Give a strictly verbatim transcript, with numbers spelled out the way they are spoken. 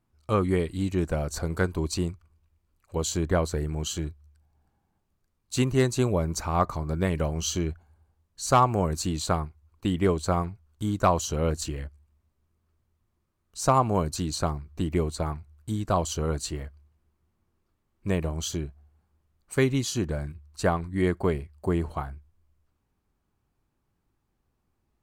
二月一日的晨更读经，我是廖哲一牧师。今天经文查考的内容是撒母耳记上第六章一到十二节。撒母耳记上第六章一到十二节，内容是非利士人将约柜归还。